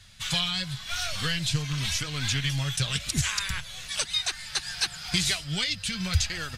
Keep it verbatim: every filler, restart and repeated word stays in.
Five grandchildren of Phil and Judy Martelli. He's got way too much hair to